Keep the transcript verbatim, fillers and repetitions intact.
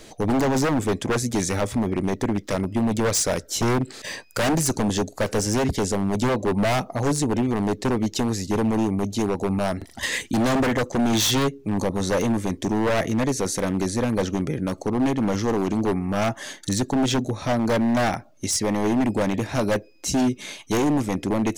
ubu ingabo za M vingt-trois zigeze hafi mu birometero bitanu by'umujyi wa Sake kandi zikomeje gukata zerekeza mu mujyi wa Goma aho ziburi ibirometero bike ngo zigere muri uyu mujyi wa Goma. Intambara irakomeje, ingabo za M vingt-trois intare za Sarambwe zirangajwe imbere na Colonel Major Ngoma zikomeje guhangana isibaniro y'imirwanire hagati ya M vingt-trois